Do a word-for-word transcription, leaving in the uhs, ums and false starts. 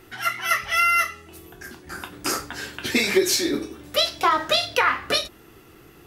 Pikachu. Pika, Pika, Pika.